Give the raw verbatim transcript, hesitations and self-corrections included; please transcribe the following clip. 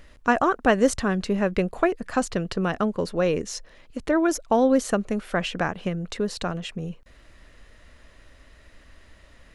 I ought by this time to have been quite accustomed to my uncle's ways, yet there was always something fresh about him to astonish me.